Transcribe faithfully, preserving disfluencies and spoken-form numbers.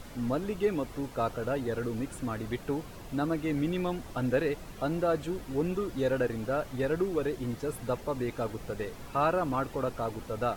ಮಲ್ಲಿಗೆ ಮತ್ತು ಕಾಕಡ ಎರಡು ಮಿಕ್ಸ್ ಮಾಡಿಬಿಟ್ಟು ನಮಗೆ ಮಿನಿಮಮ್ ಅಂದರೆ ಅಂದಾಜು ಒಂದು ಎರಡರಿಂದ ಎರಡೂವರೆ ಇಂಚಸ್ ದಪ್ಪ ಬೇಕಾಗುತ್ತದೆ. ಹಾರ ಮಾಡ್ಕೊಡಕ್ಕಾಗುತ್ತದಾ